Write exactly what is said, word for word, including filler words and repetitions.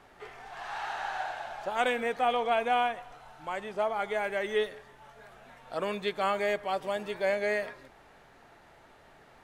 सारे नेता लोग आ जाए। माजी साहब आगे आ जाइए। अरुण जी कहाँ गए? पासवान जी कहाँ गए?